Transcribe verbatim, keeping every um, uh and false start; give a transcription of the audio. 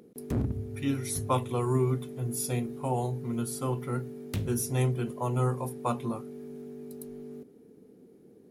Pierce Butler Route in Saint Paul, Minnesota is named in honor of Butler.